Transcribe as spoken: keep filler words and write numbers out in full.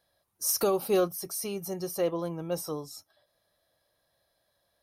Schofield succeeds in disabling the missiles.